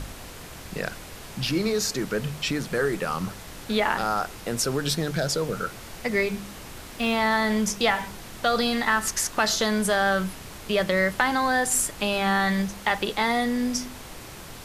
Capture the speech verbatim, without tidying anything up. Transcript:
Yeah. Jeannie is stupid. She is very dumb. Yeah. Uh, and so we're just going to pass over her. Agreed. And, yeah, Belding asks questions of the other finalists, and at the end,